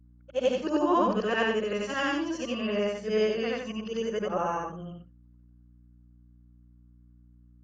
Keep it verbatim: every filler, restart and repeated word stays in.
Estuvo durante tres años en el S B L de Bani.